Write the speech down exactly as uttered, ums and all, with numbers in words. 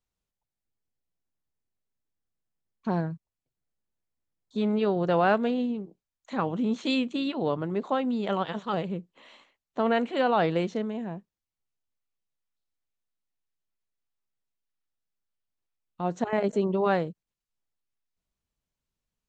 ค่ะกินอยู่แต่ว่าไม่แถวที่ที่ที่อยู่อะมันไม่ค่อยมีอร่อยอร่อยตรงนั้นคืออร่อยเลยใช่ไหมคะอ๋อใช่จริงด้วย